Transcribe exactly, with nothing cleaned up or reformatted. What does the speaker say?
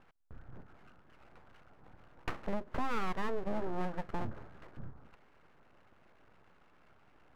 Включи оранжевую музыку.